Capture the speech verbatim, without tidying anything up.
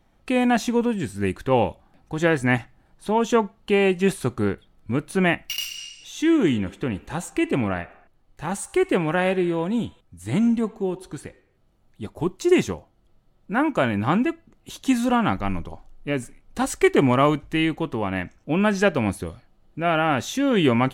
系な仕事術でいくと、こちらですね。草食系じゅっ則むっつめ。周囲の人に助けてもらえ。助けてもらえるように全力を尽くせ。いや、こっちでしょ。なんかね、なんで引きずらなあかんのと。いや、助けてもらうっていうことはね、同じだと思うんですよ。だから、周囲を巻